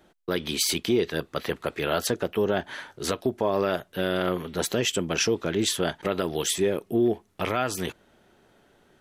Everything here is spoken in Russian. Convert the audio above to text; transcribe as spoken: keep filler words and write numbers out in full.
логистики. Это потребкооперация, которая закупала э, достаточно большое количество продовольствия у разных